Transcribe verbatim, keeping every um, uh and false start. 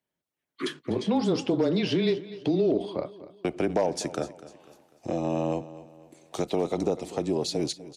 Вот нужно, чтобы они жили плохо. Прибалтика, которая когда-то входила в Советский